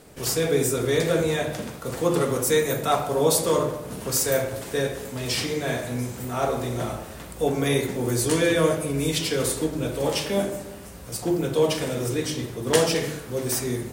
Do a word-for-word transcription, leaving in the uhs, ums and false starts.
Posebej zavedanje, kako dragocen je ta prostor, ko se te manjšine in narodi na obmejih povezujejo in iščejo skupne točke, skupne točke na različnih področjih, bodi si